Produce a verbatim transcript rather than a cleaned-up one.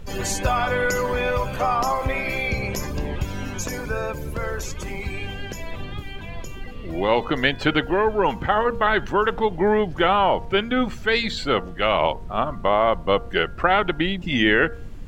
The starter will call me to the first tee. Welcome into the Grow Room, powered by Vertical Groove Golf, the new face of golf. I'm Bob Bupka, proud to be here